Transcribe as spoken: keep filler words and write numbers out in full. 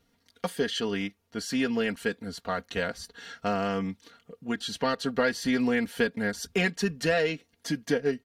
officially the Sea and Land Fitness podcast, um, which is sponsored by Sea and Land Fitness. And today, today,